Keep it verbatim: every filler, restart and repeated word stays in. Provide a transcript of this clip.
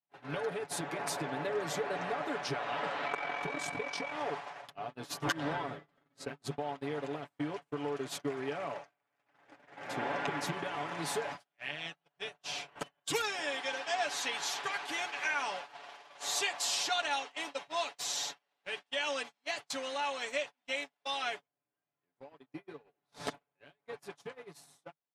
No hits against him, and there is yet another job. First pitch out on this three one. Sends the ball in the air to left field for Lourdes Gurriel. Two up and two down in the sixth. And the pitch. Swing and a miss. He struck him out. Sixth shutout in the books. And Gallen yet to allow a hit in game five. Evaldi deals. And gets a chase.